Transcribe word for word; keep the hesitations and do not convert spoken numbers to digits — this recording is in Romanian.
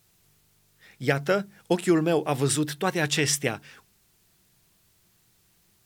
Iată, ochiul meu a văzut toate acestea.